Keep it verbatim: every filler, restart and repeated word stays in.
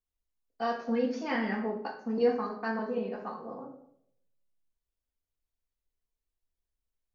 呃，同一片，然后搬从一个房子搬到另一个房子了。